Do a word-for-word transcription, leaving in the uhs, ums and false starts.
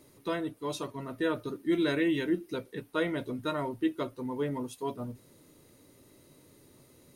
botaanikaosakonna teadur Ülle Reier ütleb, et taimed on tänavu pikalt oma võimalust oodanud.